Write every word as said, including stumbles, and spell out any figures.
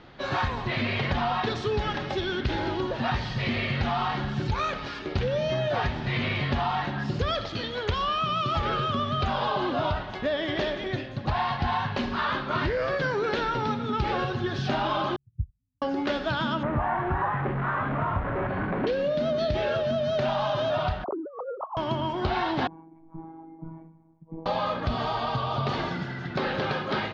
Just what to do. Search me, Lord. Search me. Search me, Lord. Search me, Lord. Oh, Lord. Yeah, yeah. Whether I'm right. You know, Lord, Lord, you should. Whether I'm wrong. I'm wrong. You know, Lord. Oh, wrong.